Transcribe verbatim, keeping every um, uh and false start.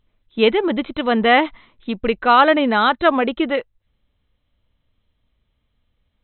எதை மிதிச்சிட்டு வந்த? இப்படி காலணி நாற்றம் அடிக்குது.